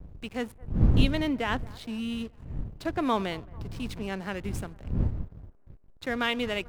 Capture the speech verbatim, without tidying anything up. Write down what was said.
because even in death, she took a moment to teach me on how to do something, to remind me that I